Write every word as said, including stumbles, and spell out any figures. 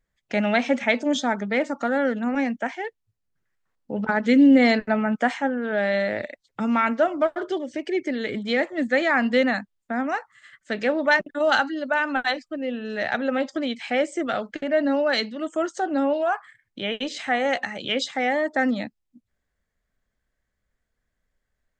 كان واحد حياته مش عاجباه فقرر ان هو ينتحر. وبعدين لما انتحر، آه، هم عندهم برضو فكرة ال- الديانات مش زي عندنا، فاهمة؟ فجابوا بقى ان هو قبل بقى ما يدخل ال... قبل ما يدخل يتحاسب او كده، ان هو ادوله فرصة ان هو يعيش حياة يعيش حياة تانية.